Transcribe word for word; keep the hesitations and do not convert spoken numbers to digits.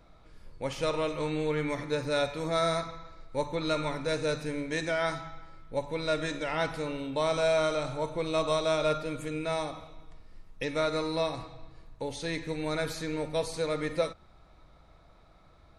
وشر الأمور محدثاتها وكل محدثة بدعة وكل بدعة ضلالة وكل ضلالة في النار. عباد الله، أوصيكم ونفسي المقصر بتقوى